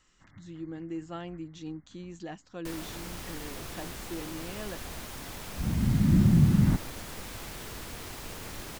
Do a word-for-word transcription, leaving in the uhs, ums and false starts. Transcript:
du human design, des Gene Keys, de l'astrologie euh, traditionnelle.